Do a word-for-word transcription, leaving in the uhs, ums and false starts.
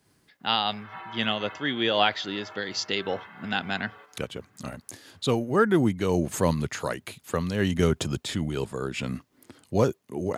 Um, you know, the three wheel actually is very stable in that manner. Gotcha. All right. So where do we go from the trike? From there, you go to the two wheel version. What? Wh-